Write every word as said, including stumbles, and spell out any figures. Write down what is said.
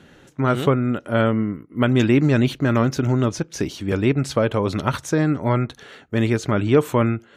Mal mhm. von, ähm, man, wir leben ja nicht mehr neunzehnhundertsiebzig, wir leben zweitausendachtzehn und wenn ich jetzt mal hier von